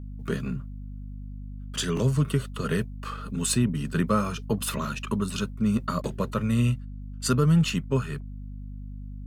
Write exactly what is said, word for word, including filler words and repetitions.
skupin. Při lovu těchto ryb musí být rybář obzvlášť obezřetný a opatrný, sebemenší pohyb